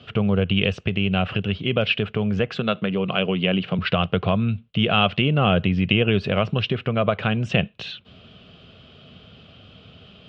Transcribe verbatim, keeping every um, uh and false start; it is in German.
Stiftung oder die S P D-nahe Friedrich-Ebert-Stiftung sechshundert Millionen Euro jährlich vom Staat bekommen, die AfD-nahe Desiderius Erasmus-Stiftung aber keinen Cent.